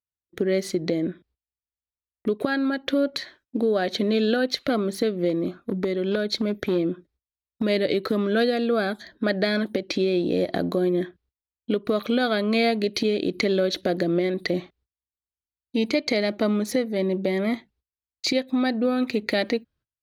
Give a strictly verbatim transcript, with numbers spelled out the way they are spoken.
President. Lukwan matut guwacho ni loch pa Museveni obedo loch me piem, medo i kom loj alwak ma dano pe tye iye agonya. Lupok loka ng'eyo gitye ite loch pa gamente. Ite tela pa Museveni bene, cik madwong kikati